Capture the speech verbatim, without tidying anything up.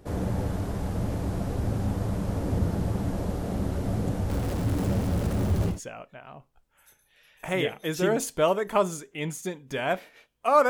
Peace out now. Hey, yeah. is there a spell that causes instant death? Oh,